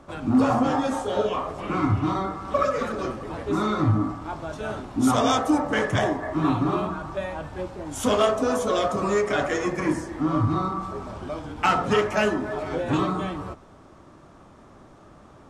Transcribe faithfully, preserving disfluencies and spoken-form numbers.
Salatu pekai. Salatu salatu ni kake Idris. Abekai.